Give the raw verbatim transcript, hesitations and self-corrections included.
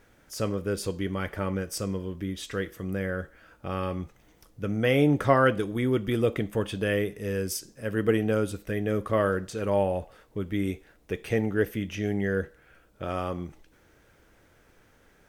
Some of this will be my comments. Some of it will be straight from there. Um, the main card that we would be looking for today is, everybody knows if they know cards at all, would be the Ken Griffey Junior Um,